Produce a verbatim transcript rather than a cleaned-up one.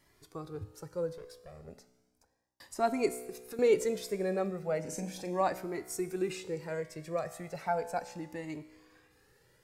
It's part of a psychology experiment. So I think it's, for me, it's interesting in a number of ways. It's interesting right from its evolutionary heritage right through to how it's actually being